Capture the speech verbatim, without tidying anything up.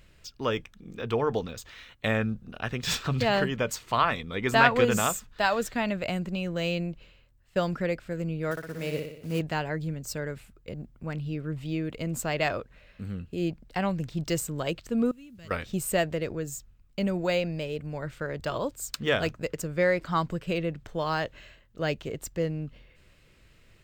like adorableness, and I think to some yeah. degree that's fine. Like, isn't that, that good was, enough? That was kind of Anthony Lane, film critic for The New Yorker, made made that argument sort of in, when he reviewed Inside Out. Mm-hmm. He, I don't think he disliked the movie, but right. he said that it was in a way made more for adults. Yeah, like it's a very complicated plot. Like it's been